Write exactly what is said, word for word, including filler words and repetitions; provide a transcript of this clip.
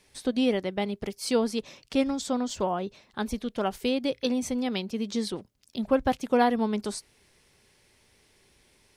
custodire dei beni preziosi che non sono suoi, anzitutto la fede e gli insegnamenti di Gesù. In quel particolare momento